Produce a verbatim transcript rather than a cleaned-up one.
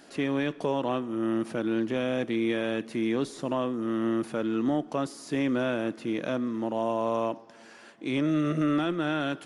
وقرا فالجاريات يسرا فالمقسمات أمرا إنما